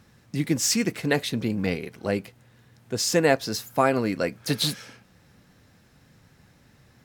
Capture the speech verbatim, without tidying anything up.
you can see the connection being made. Like, the synapse is finally, like, to just...